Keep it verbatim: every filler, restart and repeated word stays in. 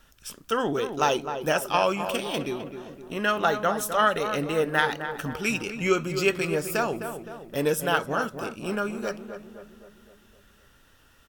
through it. Like, that's all you can do. You know, like, don't start it and then not complete it. You'll be gypping yourself, and it's not worth it. You know, you got...